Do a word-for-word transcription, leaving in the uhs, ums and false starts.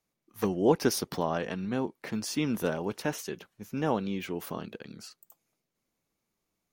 The water supply and milk consumed there were tested, with no unusual findings.